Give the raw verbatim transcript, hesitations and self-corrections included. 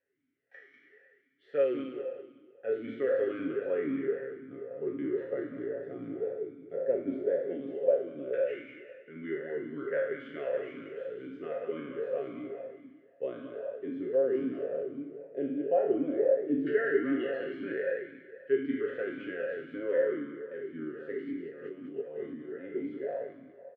So, as we start to land the plane here, I want to do a favor to you. I've got this book on this Bible match, and we award them Catholic scholarships, and it's not the only assignment, but it's a version of it. And by the way, it's a very relative thing. fifty percent chance of knowing if you're sixty-fifty over your Eagle Scout.